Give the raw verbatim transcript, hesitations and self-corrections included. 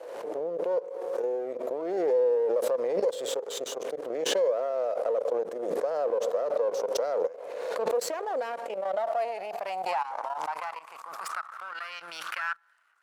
punto in cui eh, la famiglia si, si sostituisce a, alla collettività, allo Stato, al sociale. Possiamo un attimo, no? Poi riprendiamo, magari anche con questa polemica